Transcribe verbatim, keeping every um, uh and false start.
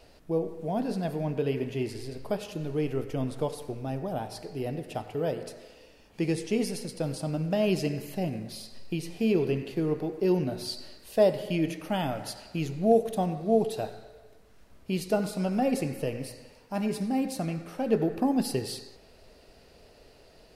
Well, why doesn't everyone believe in Jesus is a question the reader of John's Gospel may well ask at the end of chapter eight. Because Jesus has done some amazing things. He's healed incurable illness, fed huge crowds, he's walked on water. He's done some amazing things, and he's made some incredible promises.